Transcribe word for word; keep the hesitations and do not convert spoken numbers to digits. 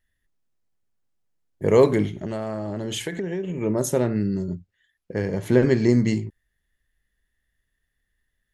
يا راجل، انا انا مش فاكر غير مثلا آه، افلام الليمبي.